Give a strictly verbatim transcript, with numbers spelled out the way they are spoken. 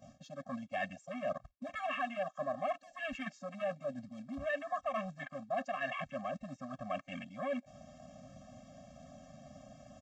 اش راكم اللي قاعد يصير؟ نديرو حاليا القمر ما فيها شي ستوريات قاعد تقول بيه انه ما قرا هز الكود باكر على الحفله مالتي اللي سويتها مال مليون.